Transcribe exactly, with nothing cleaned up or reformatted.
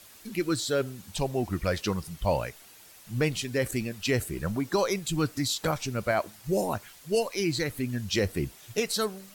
I think it was um, Tom Walker who plays Jonathan Pye, mentioned effing and jeffing, and we got into a discussion about why. What is effing and jeffing? It's a